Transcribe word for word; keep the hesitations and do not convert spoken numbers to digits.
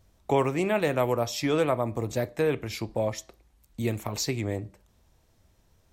Coordina l'elaboració de l'avantprojecte del pressupost i en fa el seguiment.